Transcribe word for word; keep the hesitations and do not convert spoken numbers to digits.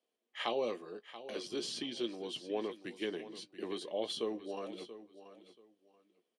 However, as this season was one of beginnings, it was also one of